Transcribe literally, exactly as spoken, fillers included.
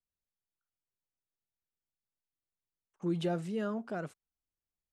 Fui de avião, cara.